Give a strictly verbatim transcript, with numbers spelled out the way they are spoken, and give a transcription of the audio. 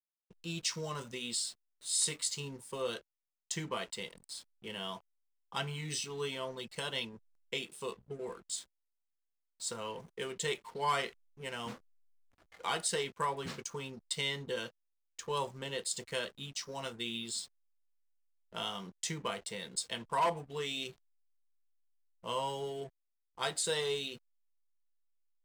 each one of these sixteen foot two by tens, you know. I'm usually only cutting eight foot boards. So it would take quite, you know, I'd say probably between ten to twelve minutes to cut each one of these um, two by tens. And probably, oh, I'd say